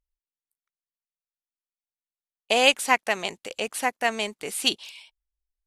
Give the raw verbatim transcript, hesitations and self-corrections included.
Exactamente, exactamente, sí.